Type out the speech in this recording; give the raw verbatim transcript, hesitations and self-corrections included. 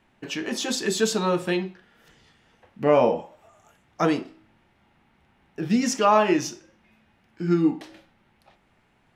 It's just it's just another thing, bro. I mean, these guys who